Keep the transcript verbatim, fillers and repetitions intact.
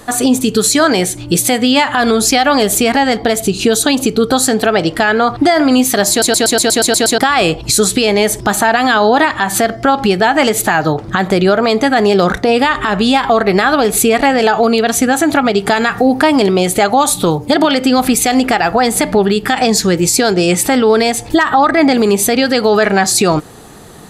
Las instituciones este día anunciaron el cierre del prestigioso Instituto Centroamericano de Administración C A E y sus bienes pasarán ahora a ser propiedad del Estado. Anteriormente, Daniel Ortega había ordenado el cierre de la Universidad Centroamericana U C A en el mes de agosto. El Boletín Oficial Nicaragüense publica en su edición de este lunes la orden del Ministerio de Gobernación.